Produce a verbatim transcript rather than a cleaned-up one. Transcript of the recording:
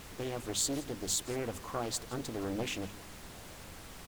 They have received of the Spirit of Christ unto the remission of